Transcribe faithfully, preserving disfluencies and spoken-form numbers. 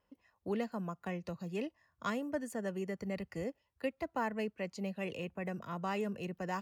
உலக மக்கள் தொகையில் ஐம்பது சதவீதத்தினருக்கு கிட்ட பார்வை பிரச்சினைகள் ஏற்படும் அபாயம் இருப்பதாக